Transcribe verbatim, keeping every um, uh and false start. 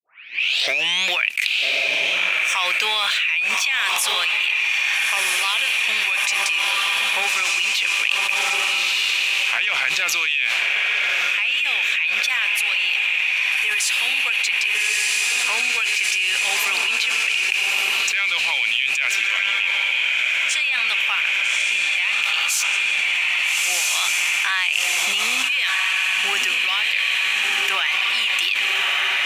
Homework. 好多寒假作业 A lot of homework to do over winter break. 还有寒假作业还有寒假作业 There is homework to do. Homework to do over winter break. 这样的话，我宁愿假期短一点。这样的话 In that case, 我 I 宁愿 would rather 短一点。